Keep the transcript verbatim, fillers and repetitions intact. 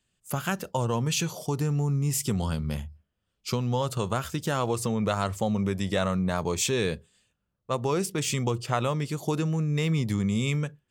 فقط آرامش خودمون نیست که مهمه، چون ما تا وقتی که حواسمون به حرفامون به دیگران نباشه و باعث بشیم با کلامی که خودمون نمیدونیم